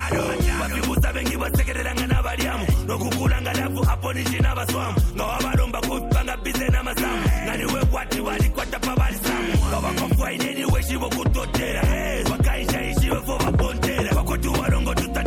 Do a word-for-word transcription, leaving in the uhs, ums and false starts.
Bafibusa bengi basekereranga n'abalyamu n'okukulanga lavu hapo niji n'abaswamu nga wabalomba kubanga bize n'amasamu nga niwe kwati balikwata pa balisamu nga bakofwa ineni weshi bokutotera bakayisha ishi befo bapontera bakotu walongo tuta